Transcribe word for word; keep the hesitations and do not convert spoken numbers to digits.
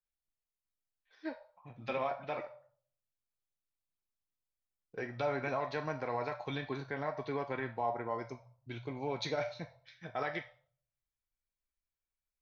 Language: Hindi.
दरवा दर एकदम एकदम। और जब मैं दरवाजा खोलने की कोशिश करने लगा तो तू करीब बाप रे बाप, ये तो बिल्कुल वो हो चुका है। हालांकि